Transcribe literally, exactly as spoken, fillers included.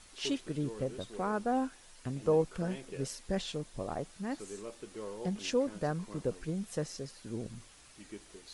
She greeted the father and daughter with special politeness and showed them to the princess's room.